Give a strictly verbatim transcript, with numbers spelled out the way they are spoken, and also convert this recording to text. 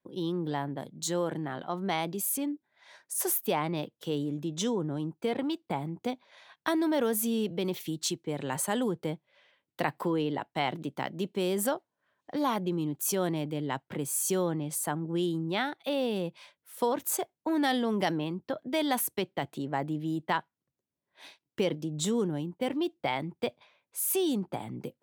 England Journal of Medicine sostiene che il digiuno intermittente ha numerosi benefici per la salute, tra cui la perdita di peso, la diminuzione della pressione sanguigna e forse un allungamento dell'aspettativa di vita. Per digiuno intermittente si intende